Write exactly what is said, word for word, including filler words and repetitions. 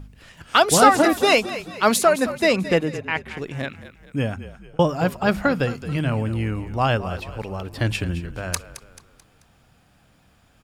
I'm well, starting to think. I'm starting to think that it's actually him. Yeah. Well, I've I've heard that you know when you lie a lot, you hold a lot of tension in your bag.